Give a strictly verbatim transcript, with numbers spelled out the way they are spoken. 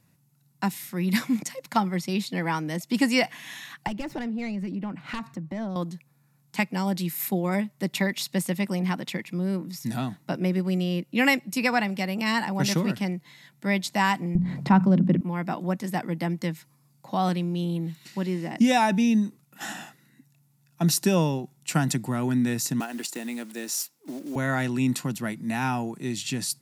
a freedom type conversation around this, because you, I guess what I'm hearing is that you don't have to build technology for the church specifically and how the church moves. No. But maybe we need, you know what I, do you get what I'm getting at? I wonder sure. if we can bridge that and talk a little bit more about what does that redemptive quality mean? What is that? Yeah, I mean, I'm still trying to grow in this and my understanding of this. Where I lean towards right now is just